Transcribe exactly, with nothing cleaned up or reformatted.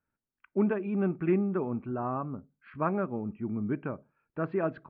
Unter ihnen Blinde und Lahme, Schwangere und junge Mütter, dass sie als